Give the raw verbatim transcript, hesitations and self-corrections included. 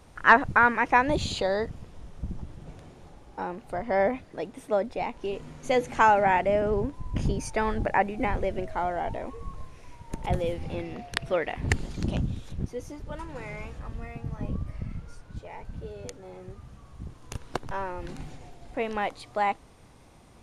I um I found this shirt um for her, like this little jacket. It says Colorado Keystone, but I do not live in Colorado. I live in Florida. Okay, so this is what I'm wearing. I'm wearing like this jacket and then um pretty much black